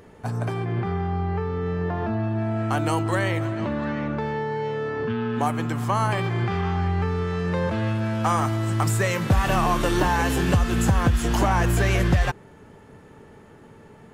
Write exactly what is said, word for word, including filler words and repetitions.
Unknown Brain, Marvin Divine. Uh, I'm saying bye to all the lies and all the times you cried, saying that I